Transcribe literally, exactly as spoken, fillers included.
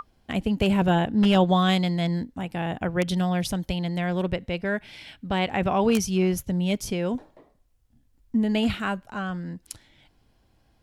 I think they have a Mia one and then like a original or something, and they're a little bit bigger, but I've always used the Mia two. And then they have um,